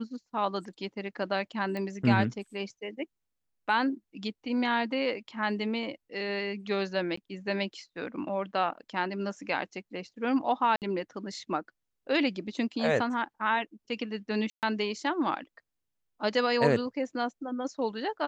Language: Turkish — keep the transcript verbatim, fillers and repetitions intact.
sağladık, yeteri kadar kendimizi Hı hı. gerçekleştirdik. Ben gittiğim yerde kendimi e, gözlemek, izlemek istiyorum. Orada kendimi nasıl gerçekleştiriyorum, o halimle tanışmak. Öyle gibi çünkü insan Evet. her, her şekilde dönüşen, değişen varlık. Acaba Evet. yolculuk esnasında nasıl olacak?